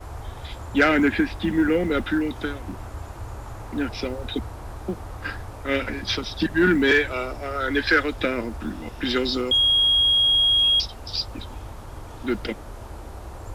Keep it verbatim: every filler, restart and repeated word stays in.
il y a un effet stimulant, mais à plus long terme. C'est-à-dire que ça entre, euh, ça stimule, mais à, à un effet retard, en plusieurs heures de temps.